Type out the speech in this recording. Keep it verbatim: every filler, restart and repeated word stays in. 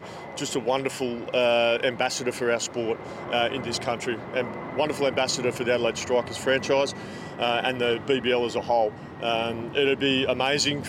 Just a wonderful uh, ambassador for our sport uh, in this country, and wonderful ambassador for the Adelaide Strikers franchise uh, and the B B L as a whole. Um, it'd be amazing